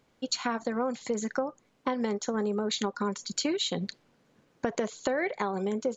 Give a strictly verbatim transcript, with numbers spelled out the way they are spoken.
each have their own physical and mental and emotional constitution. But the third element is